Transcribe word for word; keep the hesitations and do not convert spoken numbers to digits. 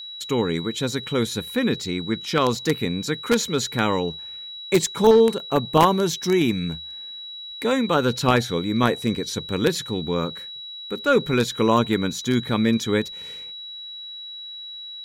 story which has a close affinity with Charles Dickens' A Christmas Carol. It's called Obama's Dream. Going by the title, you might think it's a political work, but though political arguments do come into it,